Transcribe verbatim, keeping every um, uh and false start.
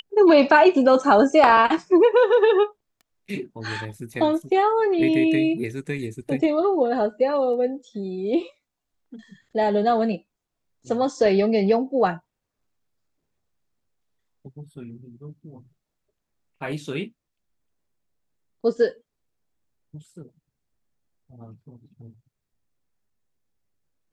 那尾巴一直都朝下、啊。哦，原来是这样子。好笑啊你！对对对，也是对，也是对。请问我好笑的问题。来，轮到我问你，什么水永远用不完？什么水永远用不完？海水？不是。不是。啊，错错。